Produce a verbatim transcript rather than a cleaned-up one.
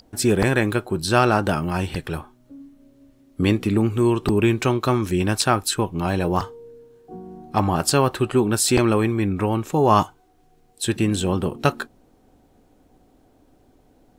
chi reng reng ka kut zala da ngai heklo min tilung nur turin tongkam vina chak chuak ngai lawa ama chawa thutluk na siam lawin min ron fowa chutin zol do tak